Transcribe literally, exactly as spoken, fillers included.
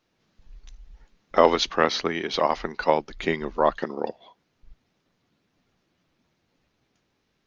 Elvis Presley is often called the king of rock and roll.